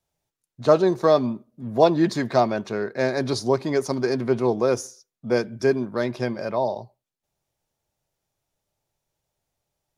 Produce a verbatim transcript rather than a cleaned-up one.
Judging from one YouTube commenter and, and just looking at some of the individual lists that didn't rank him at all.